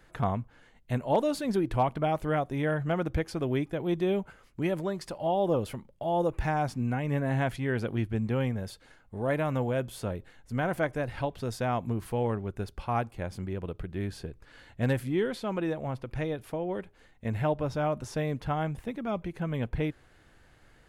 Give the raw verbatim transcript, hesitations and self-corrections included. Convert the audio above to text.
com. And all those things that we talked about throughout the year, remember the picks of the week that we do? We have links to all those from all the past nine and a half years that we've been doing this right on the website. As a matter of fact, that helps us out move forward with this podcast and be able to produce it. And if you're somebody that wants to pay it forward and help us out at the same time, think about becoming a patron.